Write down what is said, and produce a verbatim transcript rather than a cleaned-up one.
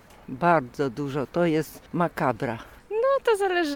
Bardzo dużo. To jest makabra. No to zależy